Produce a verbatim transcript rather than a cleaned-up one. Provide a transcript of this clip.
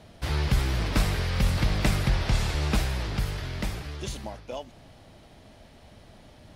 This is Mark Belton.